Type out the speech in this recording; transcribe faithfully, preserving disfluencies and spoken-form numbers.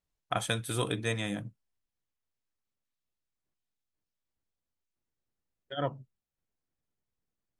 عشان تزق الدنيا يعني. يا رب.